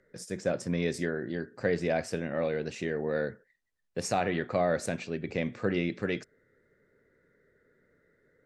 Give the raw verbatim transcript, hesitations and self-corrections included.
sticks out to me is your your crazy accident earlier this year where the side of your car essentially became pretty pretty